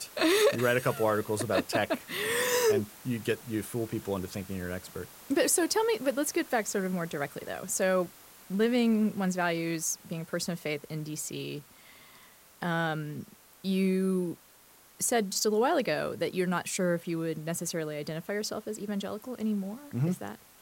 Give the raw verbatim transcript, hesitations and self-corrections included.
You write a couple articles about tech, and you get you fool people into thinking you're an expert. But so tell me, but let's get back sort of more directly though. So living one's values, being a person of faith in D C, um, you said just a little while ago that you're not sure if you would necessarily identify yourself as evangelical anymore. Mm-hmm. Is that?